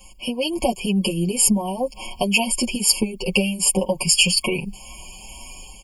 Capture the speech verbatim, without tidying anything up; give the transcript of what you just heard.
He winked at him gaily, smiled, and rested his foot against the orchestra screen.